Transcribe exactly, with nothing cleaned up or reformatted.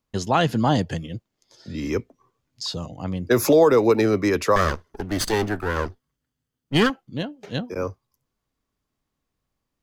his life, in my opinion. Yep. So, I mean, in Florida, it wouldn't even be a trial. It'd be stand your ground. Yeah. Yeah. Yeah. Yeah.